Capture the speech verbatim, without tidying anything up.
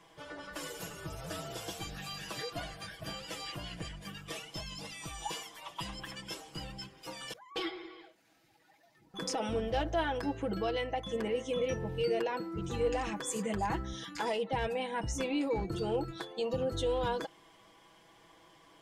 समुंदर तो आमको फुटबॉल एंता किंदरी किंदरी पकई देला पिटी देला हापसी देला आ इटा हमें हापसी भी होचू किंदु रुचू